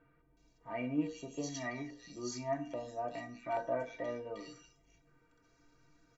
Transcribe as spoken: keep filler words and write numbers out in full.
I need chicken rice, durian salad and prata telur.